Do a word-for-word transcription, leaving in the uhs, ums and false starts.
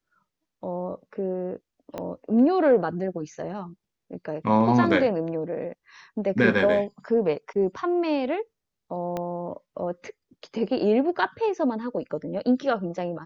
어, 그, 어, 음료를 만들고 있어요. 그러니까 이렇게 어, 네. 포장된 음료를. 근데 그거, 네네네. 그, 매- 그 판매를, 어, 어, 특, 되게 일부 카페에서만 하고 있거든요. 인기가 굉장히